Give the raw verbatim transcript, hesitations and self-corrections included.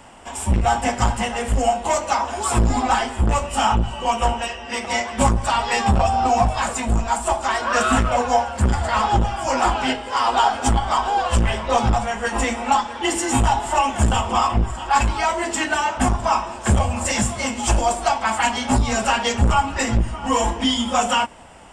Soula take a telephone cutter, school life butter, but don't let me get doctor. Me don't know if I see when I suck in the second walk cracker, full of it, all of chopper. I don't have everything locked. This is not from Zappa, and the original papa. Sound system showstopper from the years of the crumbling, broke beavers and